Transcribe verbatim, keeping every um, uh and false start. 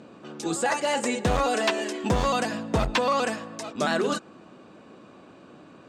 Usaka zidore, mbora, wakora, maruti